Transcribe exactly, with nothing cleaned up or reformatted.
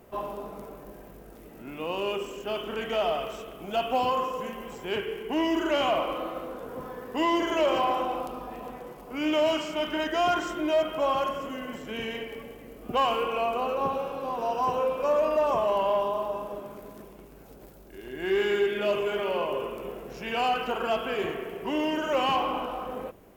Le Sacré-Gas, la porte-fusée, hurrah! Hurrah! Le Sacré-Gas n'a pas refusé. La la la la la la la. Et la Vérole, j'ai attrapé. Hurrah!